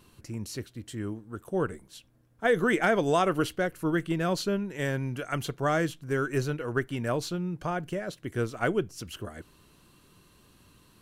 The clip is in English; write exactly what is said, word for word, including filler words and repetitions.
nineteen sixty-two recordings. I agree. I have a lot of respect for Ricky Nelson, and I'm surprised there isn't a Ricky Nelson podcast because I would subscribe.